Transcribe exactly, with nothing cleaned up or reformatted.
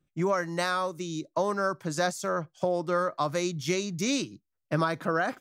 you are now the owner, possessor, holder of a J D. Am I correct?